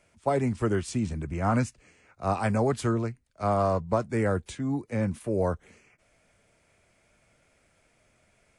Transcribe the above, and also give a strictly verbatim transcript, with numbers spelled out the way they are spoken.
fighting for their season, to be honest. Uh, I know it's early, uh, but they are two and four.